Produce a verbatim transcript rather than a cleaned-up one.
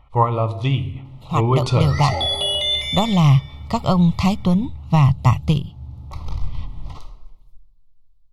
Hoạt động đều đặn. Đó là các ông Thái Tuấn và Tạ Tị.